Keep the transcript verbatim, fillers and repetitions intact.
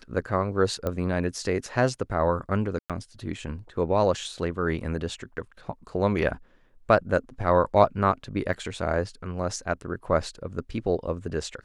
the Congress of the United States has the power under the Constitution to abolish slavery in the District of Columbia, but that the power ought not to be exercised unless at the request of the people of the district.